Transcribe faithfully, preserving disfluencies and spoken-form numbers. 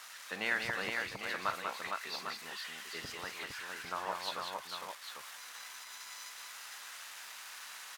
The nearest lake is a matlock is Lake Narotsov.